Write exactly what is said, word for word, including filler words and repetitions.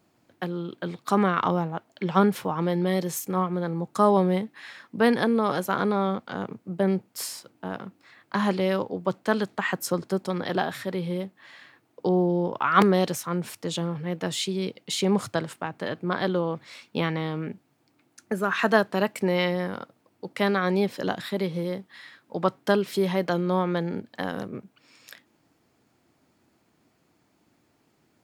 القمع أو العنف وعم نمارس نوع من المقاومة، وبين إنه إذا أنا بنت أهلي وبطلت تحت سلطتهم إلى آخره وعم مارس عنف تجاههم، هيدا شي شي مختلف بعتقد ما إله يعني. إذا حدا تركني وكان عنيف إلى آخره وبطل في هيدا النوع من